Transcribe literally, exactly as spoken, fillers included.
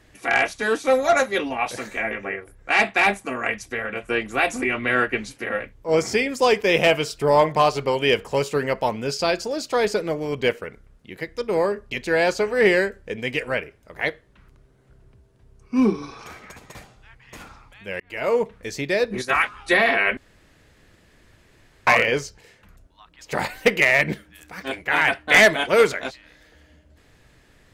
faster, so what if you lost some calories? That, that's the right spirit of things. That's the American spirit. Well, it seems like they have a strong possibility of clustering up on this side, so let's try something a little different. You kick the door, get your ass over here, and then get ready, okay? There you go. Is he dead? He's not dead. He is. Let's try it again. Fucking god damn it, losers.